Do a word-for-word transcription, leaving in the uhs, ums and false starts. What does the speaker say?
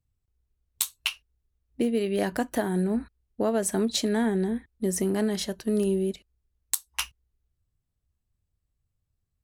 bibiri byakataano wabazamu kinaana nizingana ashatu n'eibiri.